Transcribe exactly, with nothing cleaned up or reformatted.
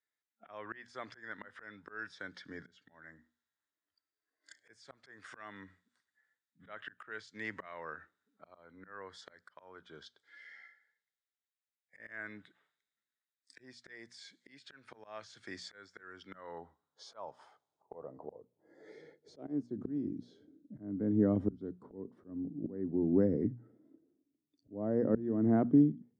I'll read something that my friend Bird sent to me this morning. It's something from Doctor Chris Niebauer, a neuropsychologist. And he states, Eastern philosophy says there is no self, quote unquote. Science agrees. And then he offers a quote from Wei Wu Wei. Why are you unhappy?